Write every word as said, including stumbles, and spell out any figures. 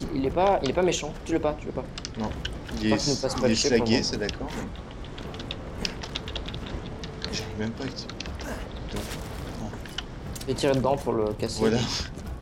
Il est pas, il est pas méchant. Tu le pas, tu le pas. Non. Il est, passe pas il est slagué, c'est d'accord. J'arrive même pas à activer. J'ai tiré dedans pour le casser. Voilà.